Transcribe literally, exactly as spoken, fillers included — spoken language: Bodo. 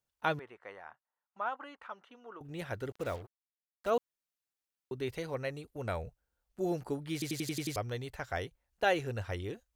आमेरिकाया माब्रै थामथि मुलुगनि हादोरफोराव गावनि दैथायहरनायनि उनाव बुहुमखौ गिजि खालामनायनि थाखाय दाय होनो हायो?